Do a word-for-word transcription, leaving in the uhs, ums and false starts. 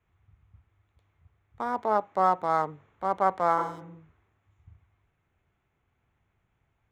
папа папа па па па